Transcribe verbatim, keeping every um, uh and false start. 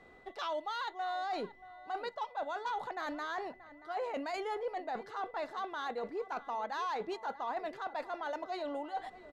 เก่ามากเลยมันไม่ต้องแบบว่าเล่าขนาดนั้นเคยเห็นไหมเรื่องที่มันแบบข้ามไปข้ามมาเดี๋ยวพี่ตัดต่อได้พี่ตัดต่อให้มันข้ามไปข้ามมาแล้วมันก็ยังรู้เรื่อง